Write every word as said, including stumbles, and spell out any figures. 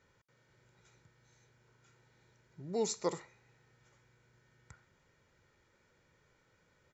бустер